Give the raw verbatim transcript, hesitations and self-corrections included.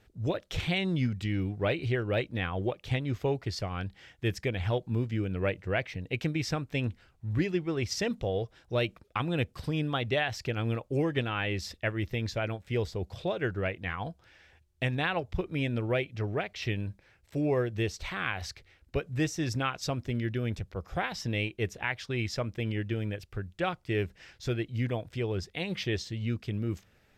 what can you do right here, right now? What can you focus on that's going to help move you in the right direction? It can be something really, really simple, like I'm going to clean my desk and I'm going to organize everything so I don't feel so cluttered right now. And that'll put me in the right direction for this task. But this is not something you're doing to procrastinate. It's actually something you're doing that's productive so that you don't feel as anxious, so you can move